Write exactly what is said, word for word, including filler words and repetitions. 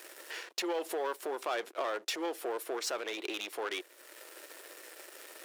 two oh four, four five, or two oh four, four seven eight, eight oh four oh.